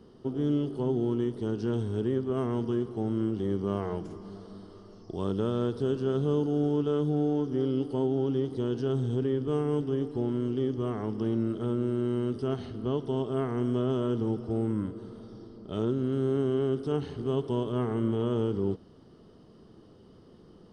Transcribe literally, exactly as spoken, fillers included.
بالقول كجهر بعضكم لبعض ولا تجهروا له بالقول كجهر بعضكم لبعض أن تحبط أعمالكم أن تحبط أعمالكم